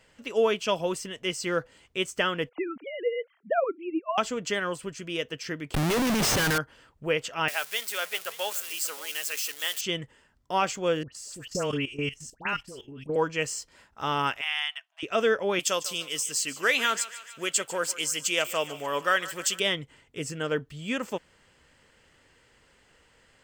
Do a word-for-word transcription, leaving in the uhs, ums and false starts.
The O H L hosting it this year, it's down to two candidates. That would be the Oshawa Generals, which would be at the Tribute Community Center, which I have been to. I've been to both of these arenas, I should mention. Oshawa's facility is absolutely gorgeous. Uh, and the other O H L team is the Sioux Greyhounds, which, of course, is the G F L Memorial Gardens, which, again, is another beautiful